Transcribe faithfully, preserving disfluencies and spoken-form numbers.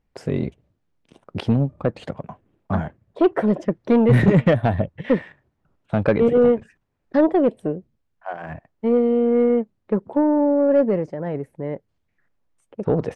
つい、昨日帰ってきたかな。はあ、い。結構直近ですね。はい。さんかげついたんえー、ですよ。さんかげつ。はい。えー、旅行レベルじゃないですね。結構。そうです